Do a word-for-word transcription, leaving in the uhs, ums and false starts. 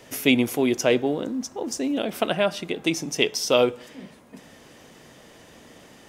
feeding for your table, and obviously, you know, front of house you get decent tips. So